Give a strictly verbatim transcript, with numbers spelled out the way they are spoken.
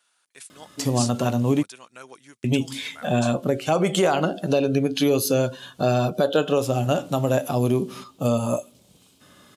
ാണ് താനെന്ന് ഇനി പ്രഖ്യാപിക്കുകയാണ്. എന്തായാലും ദിമിത്രിയോസ് പെട്രാട്രോസ് ആണ് നമ്മുടെ ആ ഒരു